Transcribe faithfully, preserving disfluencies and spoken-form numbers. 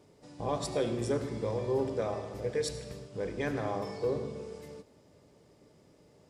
Ask the user to download the latest version of